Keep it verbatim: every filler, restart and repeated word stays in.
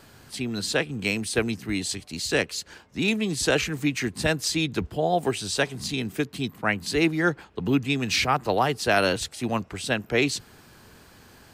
Team in the second game, seventy-three to sixty-six. The evening session featured tenth seed DePaul versus second seed and fifteenth ranked Xavier. The Blue Demons shot the lights out at a sixty-one percent pace.